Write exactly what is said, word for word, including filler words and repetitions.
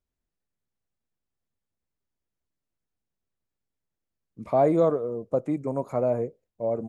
भाई और अ, पति दोनों खड़ा है, और